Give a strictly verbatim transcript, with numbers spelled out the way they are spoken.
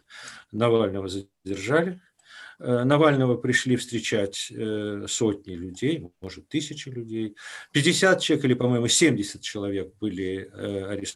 Навального задержали. Навального пришли встречать сотни людей, может, тысячи людей. пятьдесят человек или, по-моему, семьдесят человек были арестованы.